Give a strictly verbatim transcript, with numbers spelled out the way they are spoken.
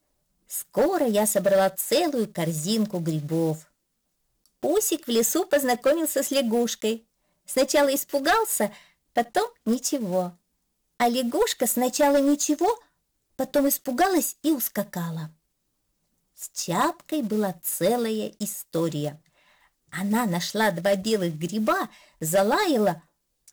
Скоро я собрала целую корзинку грибов. Усик в лесу познакомился с лягушкой. Сначала испугался, потом ничего. А лягушка сначала ничего, потом испугалась и ускакала. С Чапкой была целая история. Она нашла два белых гриба, залаяла,